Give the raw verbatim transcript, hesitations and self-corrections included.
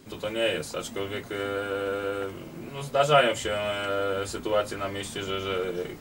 To to nie jest, aczkolwiek no, zdarzają się sytuacje na mieście, że, że